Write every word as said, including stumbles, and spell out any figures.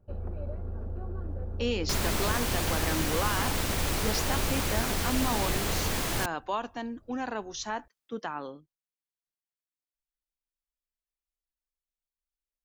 És de planta quadrangular i està feta amb maons que aporten un arrebossat total.